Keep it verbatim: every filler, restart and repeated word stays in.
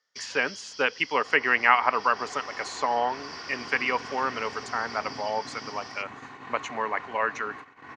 sense that people are figuring out how to represent like a song in video form, and over time that evolves into like a much more like larger